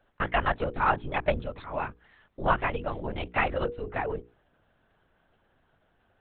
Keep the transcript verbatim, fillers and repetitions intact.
啊，敢若石头真正变石头啊！我甲你讲，阮会改好做改运。